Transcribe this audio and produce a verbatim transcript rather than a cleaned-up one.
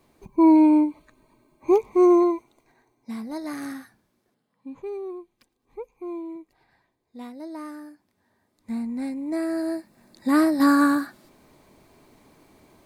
哼哼哼，啦啦啦，哼哼哼哼，啦啦啦，啦啦啦啦啦。